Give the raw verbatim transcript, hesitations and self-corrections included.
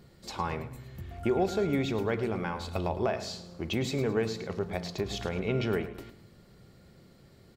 Time. You also use your regular mouse a lot less, reducing the risk of repetitive strain injury.